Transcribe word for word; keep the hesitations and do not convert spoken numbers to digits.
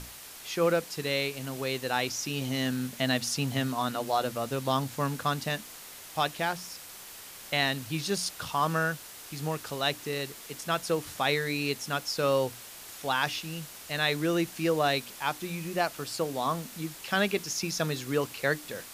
showed up today in a way that I see him, and I've seen him on a lot of other long-form content podcasts. And he's just calmer. He's more collected. It's not so fiery. It's not so flashy. And I really feel like after you do that for so long, you kind of get to see some of his real character.